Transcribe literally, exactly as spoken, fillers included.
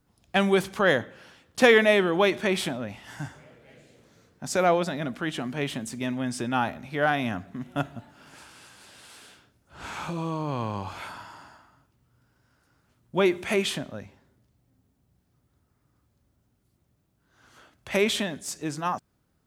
and with prayer. Tell your neighbor, wait patiently. I said I wasn't going to preach on patience again Wednesday night, and here I am. Oh. Wait patiently. Patience is not